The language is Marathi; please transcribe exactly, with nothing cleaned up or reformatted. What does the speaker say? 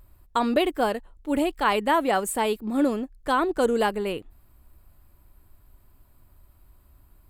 आंबेडकर पुढे कायदा व्यावसायिक म्हणून काम करू लागले.